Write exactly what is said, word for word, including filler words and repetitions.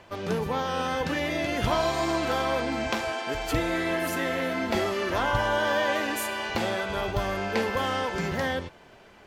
But while we hold on, the tears in your eyes, and I wonder why we had